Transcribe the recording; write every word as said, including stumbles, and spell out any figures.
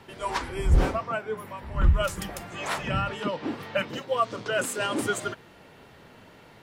You know what it is, man. I'm right here with my boy Rusty from D C Audio. If you want the best sound system